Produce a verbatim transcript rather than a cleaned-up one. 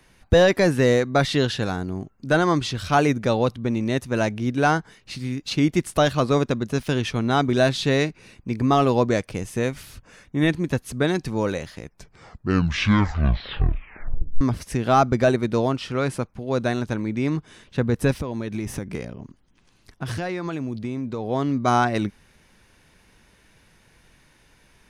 בפרק הזה, בשיר שלנו, דנה ממשיכה להתגרות בנינט ולהגיד לה שהיא תצטרך לעזוב את הבית ספר ראשונה בגלל שנגמר לרובי הכסף. נינט מתעצבנת והולכת. בהמשך לזה. מפצירה בגלי ודורון שלא יספרו עדיין לתלמידים שהבית ספר עומד להיסגר. אחרי היום הלימודים, דורון בא אל